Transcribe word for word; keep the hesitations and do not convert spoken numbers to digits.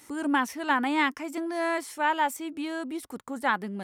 बोरमा सोलानाय आखाइजोंनो सुआलासै बियो बिस्कुटखौ जादोंमोन।